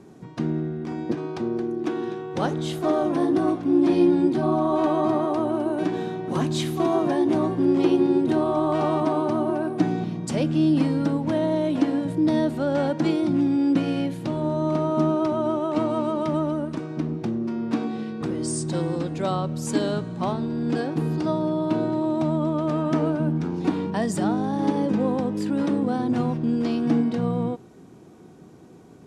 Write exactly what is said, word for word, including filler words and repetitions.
Watch for an opening door. Watch for an opening door, taking you where you've never been before. Crystal drops upon the floor as I walk through an opening door.